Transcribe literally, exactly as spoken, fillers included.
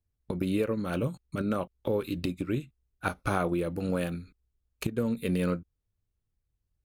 obiyito malo manok o i digri apar wiye abongwen ki dong i nino